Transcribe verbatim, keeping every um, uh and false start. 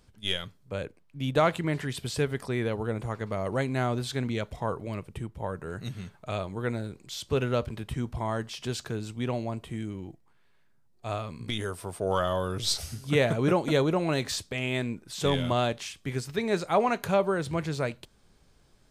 Yeah. But the documentary specifically that we're going to talk about right now, this is going to be a part one of a two-parter. Mm-hmm. Um, we're going to split it up into two parts just because we don't want to um, be here for four hours. yeah, we don't. Yeah, we don't want to expand so yeah. much because the thing is, I want to cover as much as I can